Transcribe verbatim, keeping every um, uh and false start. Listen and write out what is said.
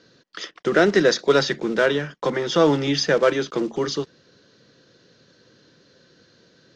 Durante la escuela secundaria comenzó a unirse a varios concursos